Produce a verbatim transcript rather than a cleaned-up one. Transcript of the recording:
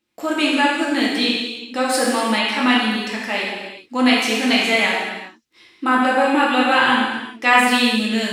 खर बेंग्राफोरनो दि गावसोर मावनाय खामानिनि थाखाय गनायथि होनाय जाया। माब्लाबा माब्लाबा आं गाज्रि मोनो